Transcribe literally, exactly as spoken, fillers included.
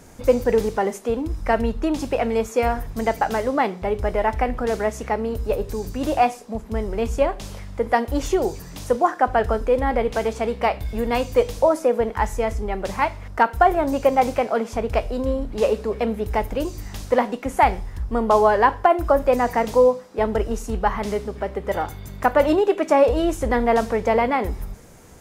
P E N Peduli Palestin, kami tim G P M Malaysia mendapat makluman daripada rakan kolaborasi kami iaitu B D S Movement Malaysia tentang isu sebuah kapal kontena daripada syarikat United O tujuh Asia sembilan Berhad. Kapal yang dikendalikan oleh syarikat ini iaitu M V Katrin telah dikesan membawa lapan kontena kargo yang berisi bahan letupan tentera. Kapal ini dipercayai sedang dalam perjalanan